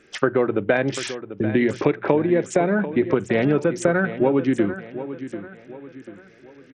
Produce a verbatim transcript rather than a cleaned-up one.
For go to the bench, go to the bench. Do you put Cody at center? Do you put Daniels at center? What would you do? What would you do? What would you do?